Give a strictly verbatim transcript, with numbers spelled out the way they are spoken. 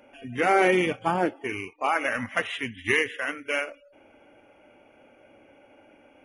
جاي قاتل طالع محشد جيش عنده